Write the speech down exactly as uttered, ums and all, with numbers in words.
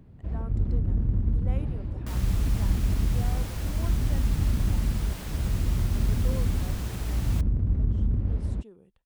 and after dinner, the lady of the house began to hear more sensible and the Lord Mayor and the steward.